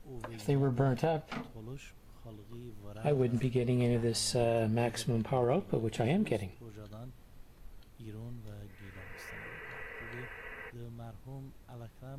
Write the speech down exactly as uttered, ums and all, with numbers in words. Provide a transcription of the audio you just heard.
If they were burnt up, I wouldn't be getting any of this uh, maximum power output, which I am getting.